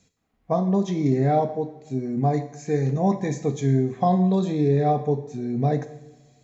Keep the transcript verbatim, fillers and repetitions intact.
ファンロジー AirPods マイク性能テスト中。ファンロジー AirPods マイク